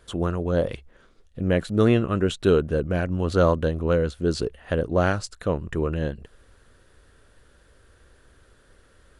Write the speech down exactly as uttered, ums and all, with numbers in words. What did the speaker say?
went away, and Maximilian understood that Mademoiselle Danglars' visit had at last come to an end.